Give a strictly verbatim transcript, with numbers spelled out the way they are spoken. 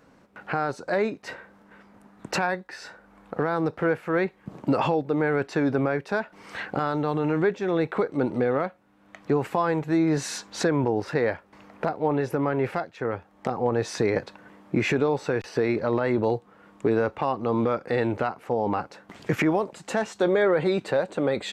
has eight tags around the periphery that hold the mirror to the motor, and on an original equipment mirror you'll find these symbols here. That one is the manufacturer, that one is SEAT. You should also see a label with a part number in that format. If you want to test a mirror heater to make